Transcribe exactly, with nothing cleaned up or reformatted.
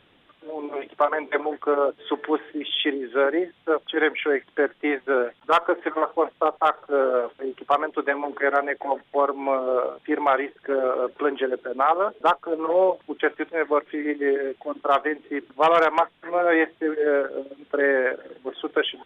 un echipament de muncă supus schirizării, să cerem și o expertiză. Dacă se va constata că echipamentul de muncă era neconform, firma riscă plângere penală. Dacă nu, cu certitudine vor fi contravenții. Valoarea maximă este între o sută și